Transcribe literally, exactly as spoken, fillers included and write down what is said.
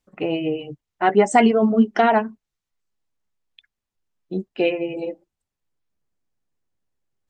que había salido muy cara y que